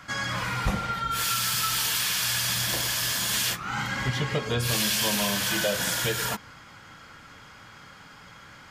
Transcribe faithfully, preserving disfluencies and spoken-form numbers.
We should put this one in slow-mo and see that spit.